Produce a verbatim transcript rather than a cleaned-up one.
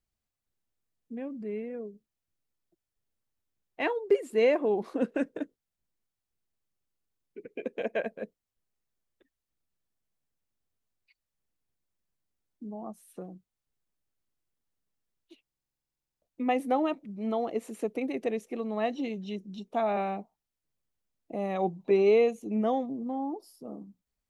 Meu Deus. É um bezerro. Nossa. Mas não é, não, esses setenta e três quilos não é de de de tá, é, obeso, não, nossa.